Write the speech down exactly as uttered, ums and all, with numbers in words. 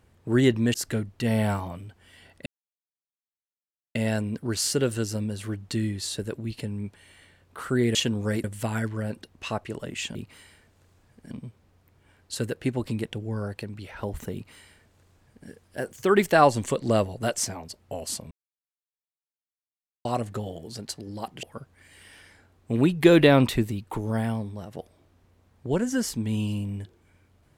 readmissions go down and recidivism is reduced so that we can create a rate of vibrant population and so that people can get to work and be healthy. At thirty thousand foot level, that sounds awesome. A lot of goals, and it's a lot more. When we go down to the ground level, what does this mean